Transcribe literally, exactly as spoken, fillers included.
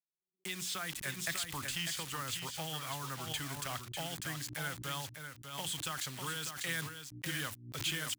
insight and insight expertise. He'll join us for all of hour number two to talk all things N F L, also talk some Grizz, and give you a, a chance